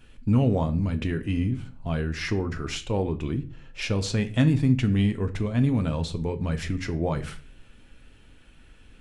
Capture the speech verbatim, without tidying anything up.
No one, my dear Eve, I assured her stolidly, shall say anything to me or to anyone else about my future wife.